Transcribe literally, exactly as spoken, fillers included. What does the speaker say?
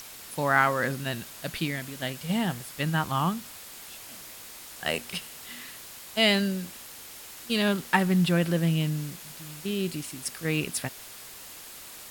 four hours and then appear and be like, damn, it's been that long. Like, and, you know, I've enjoyed living in D and D. D C's great. It's fantastic.